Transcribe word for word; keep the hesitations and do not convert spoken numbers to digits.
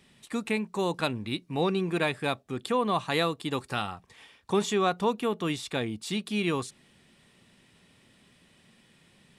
聞く健康管理モーニングライフアップ、今日の早起きドクター。今週は東京都医師会地域医療